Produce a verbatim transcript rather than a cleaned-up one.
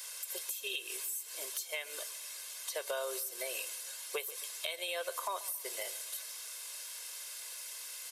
the T's in Tim Tebow's name with any other consonant?